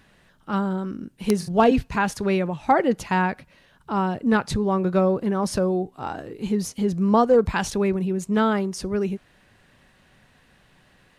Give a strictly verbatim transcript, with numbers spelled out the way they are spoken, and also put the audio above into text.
Um, his wife passed away of a heart attack uh, not too long ago, and also uh, his his mother passed away when he was nine. So really, his